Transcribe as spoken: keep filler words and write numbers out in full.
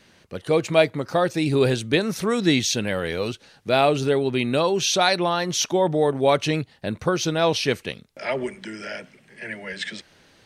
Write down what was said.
But Coach Mike McCarthy, who has been through these scenarios, vows there will be no sideline scoreboard watching and personnel shifting. I wouldn't do that anyways. Cause...